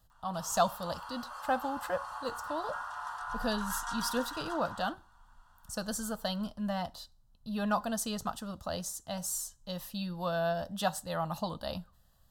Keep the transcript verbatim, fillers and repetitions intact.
on a self-elected travel trip, let's call it, because you still have to get your work done. So this is a thing in that you're not going to see as much of the place as if you were just there on a holiday.